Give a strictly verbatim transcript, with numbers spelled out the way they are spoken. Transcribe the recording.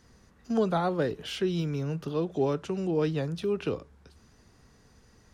穆达伟是一名德国-中国研究者。